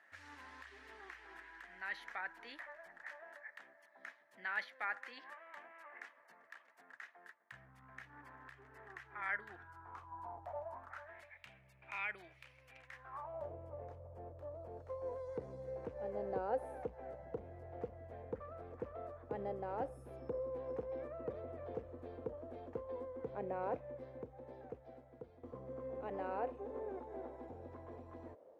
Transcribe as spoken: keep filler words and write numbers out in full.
नाशपाती, नाशपाती, आड़ू, आड़ू, अनानास, अनानास, अनार, अनार,